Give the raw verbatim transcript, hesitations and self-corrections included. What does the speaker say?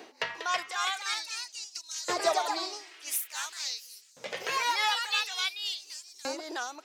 मर जाओगी तुम्हारी जवानी किस काम आएगी? ये अपनी जवानी मेरे नाम